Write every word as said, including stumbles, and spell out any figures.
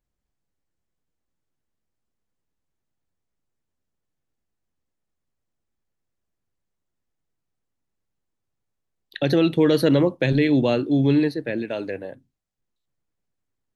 अच्छा, मतलब थोड़ा सा नमक पहले ही उबाल उबलने से पहले डाल देना है?